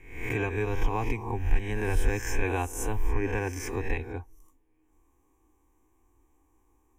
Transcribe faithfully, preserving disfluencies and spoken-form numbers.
che l'aveva trovato in compagnia della sua ex ragazza fuori dalla discoteca.